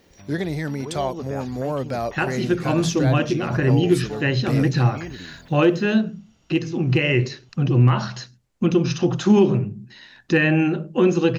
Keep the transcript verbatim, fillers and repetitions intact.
You're going to hear me talk more and more about Herzlich willkommen zum heutigen Akademiegespräch am Mittag. Heute geht es um Geld und um Macht und um Strukturen. Denn unsere